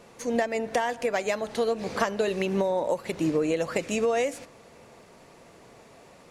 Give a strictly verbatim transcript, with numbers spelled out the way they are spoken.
Fundamental que vayamos todos buscando el mismo objetivo, y el objetivo es